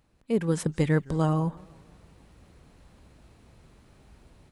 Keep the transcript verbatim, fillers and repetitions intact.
It was a bitter blow.